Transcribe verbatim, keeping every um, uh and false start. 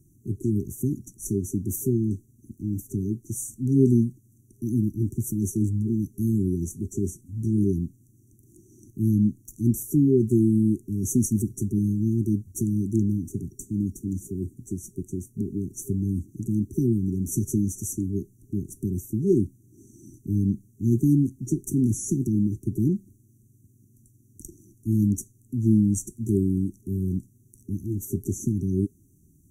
looking at feet, so obviously before and after, just really you know, emphasise those white areas, which is brilliant. Um, and for the uh, C C Victor B, I added uh, the amount to about twenty, twenty-four, which is, which is what works for me. Again, playing with them settings to see what works better for you. Um, I then dropped in the shadow map again and used the um, for the shadow